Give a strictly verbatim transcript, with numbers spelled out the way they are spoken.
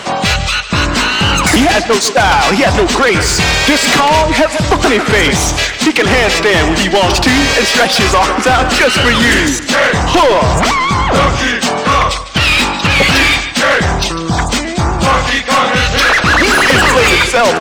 He has no style, he has no grace. This Kong has a funny face. He can handstand when he wants to and stretch his arms out just for you. Huh. It's played itself.